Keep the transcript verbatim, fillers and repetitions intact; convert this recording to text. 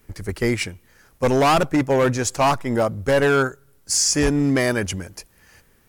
sanctification. But a lot of people are just talking about better sin management.